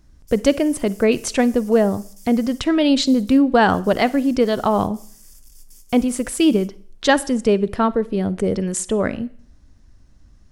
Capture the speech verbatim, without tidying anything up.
But Dickens had great strength of will and a determination to do well whatever he did at all. And he succeeded, just as David Copperfield did in the story.